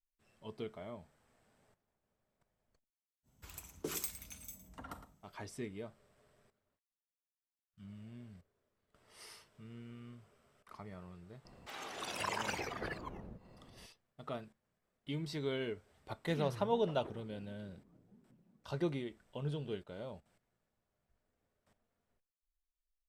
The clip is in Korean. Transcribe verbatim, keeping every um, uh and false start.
어떨까요? 아, 갈색이요? 음, 음, 감이 안 오는데? 약간 이 음식을 밖에서 사 먹은다 그러면은 가격이 어느 정도일까요?